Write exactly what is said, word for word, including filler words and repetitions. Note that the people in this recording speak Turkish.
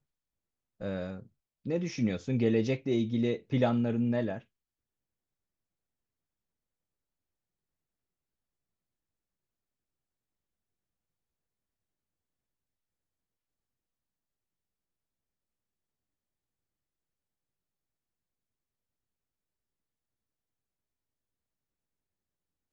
Ee, Ne düşünüyorsun? Gelecekle ilgili planların neler?